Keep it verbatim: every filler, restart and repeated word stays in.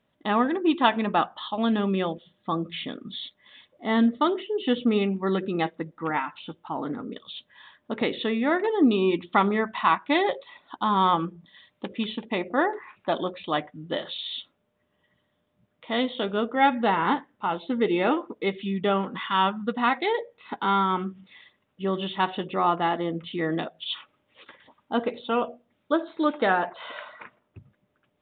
And we're going to be talking about polynomial functions. And functions just mean we're looking at the graphs of polynomials. Okay, so you're going to need from your packet um, the piece of paper that looks like this. Okay, so go grab that, pause the video. If you don't have the packet, um, you'll just have to draw that into your notes. Okay, so let's look at